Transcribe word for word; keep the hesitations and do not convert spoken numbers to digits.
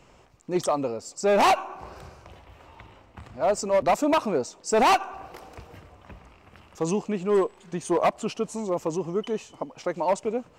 Nichts anderes. Set hart! Ja, ist in Ordnung. Dafür machen wir es. Set hart! Versuch nicht nur dich so abzustützen, sondern versuche wirklich, streck mal aus bitte.